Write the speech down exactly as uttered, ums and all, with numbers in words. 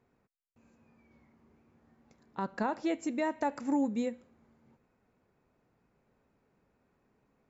а как я тебя так вруби